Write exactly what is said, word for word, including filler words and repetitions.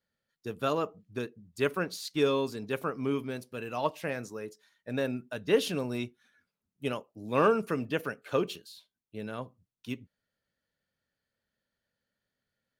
develop the different skills and different movements, but it all translates. And then additionally, you know, learn from different coaches, you know, get